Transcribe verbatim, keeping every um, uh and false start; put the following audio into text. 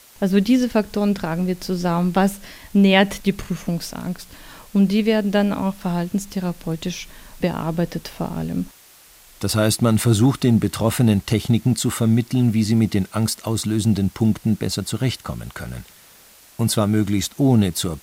Also diese Faktoren tragen wir zusammen, was nährt die Prüfungsangst. Und die werden dann auch verhaltenstherapeutisch bearbeitet vor allem. Das heißt, man versucht den Betroffenen Techniken zu vermitteln, wie sie mit den angstauslösenden Punkten besser zurechtkommen können. Und zwar möglichst ohne zur